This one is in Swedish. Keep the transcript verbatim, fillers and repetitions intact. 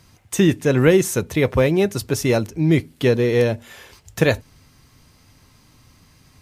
Titelracet, tre poäng är inte speciellt mycket. Det är trettio